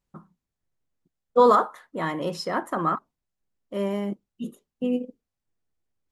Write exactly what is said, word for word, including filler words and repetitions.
Dolap yani eşya tamam. Ee, bitki,